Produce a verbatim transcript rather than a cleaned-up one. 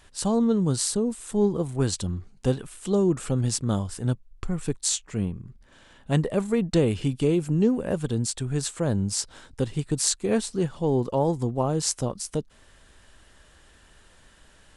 Solomon was so full of wisdom that it flowed from his mouth in a perfect stream, and every day he gave new evidence to his friends that he could scarcely hold all the wise thoughts that